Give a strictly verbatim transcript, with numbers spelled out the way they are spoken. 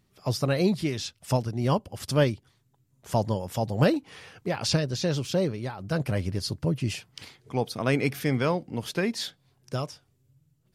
Als er een eentje is, valt het niet op. Of twee, valt nog, valt nog mee. Ja, zijn er zes of zeven, ja, dan krijg je dit soort potjes. Klopt. Alleen ik vind wel nog steeds... Dat?